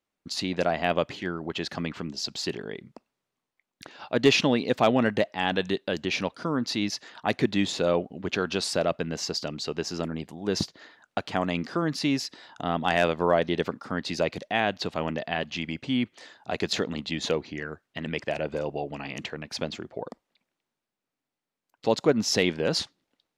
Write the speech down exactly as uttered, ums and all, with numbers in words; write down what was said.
see that I have up here, which is coming from the subsidiary. Additionally, if I wanted to add ad additional currencies, I could do so, which are just set up in the system. So this is underneath list accounting currencies. Um, I have a variety of different currencies I could add. So if I wanted to add G B P, I could certainly do so here and make that available when I enter an expense report. So let's go ahead and save this.